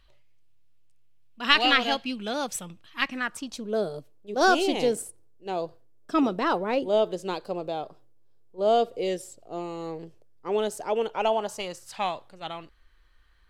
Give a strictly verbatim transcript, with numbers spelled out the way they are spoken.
But how can I help I... you love some? How can I teach you love? You love can. should just no come about, right? Love does not come about. Love is um. I want to. I want. I don't want to say it's talk because I don't.